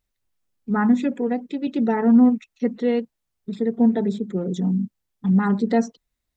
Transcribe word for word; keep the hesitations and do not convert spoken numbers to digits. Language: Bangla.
মানুষের প্রোডাক্টিভিটি বাড়ানোর ক্ষেত্রে আসলে কোনটা বেশি প্রয়োজন? মাল্টিটাস্ক